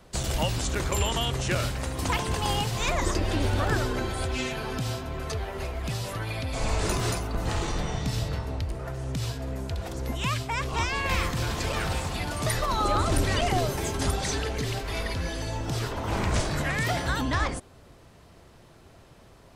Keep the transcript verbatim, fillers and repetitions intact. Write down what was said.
Obstacle on our journey. Take me this. Yeah! Oh, cute. I'm not.